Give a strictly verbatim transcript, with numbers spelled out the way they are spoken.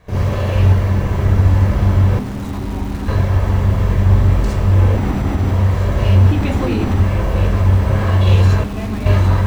พี่ไปคุยได้ไหม